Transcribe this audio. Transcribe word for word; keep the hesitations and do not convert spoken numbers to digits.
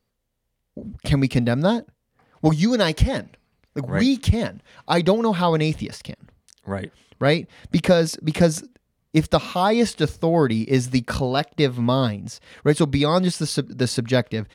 Can we condemn that? Well, you and I can. Like right. we can. I don't know how an atheist can. Right. Right? Because because if the highest authority is the collective minds, right? So beyond just the sub, the subjective,